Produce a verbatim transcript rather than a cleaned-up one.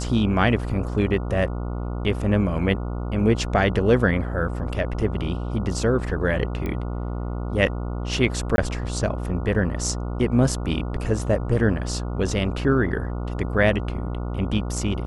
he might have concluded that if in a moment in which by delivering her from captivity he deserved her gratitude, yet she expressed herself in bitterness, it must be because that bitterness was anterior to the gratitude and deep-seated.